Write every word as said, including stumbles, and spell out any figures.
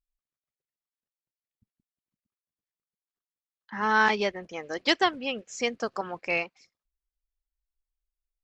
Ah, ya te entiendo. Yo también siento como que